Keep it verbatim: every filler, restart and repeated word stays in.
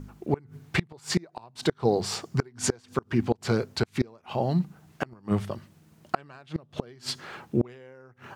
when people see obstacles that exist for people to, to feel at home and remove them. I imagine a place where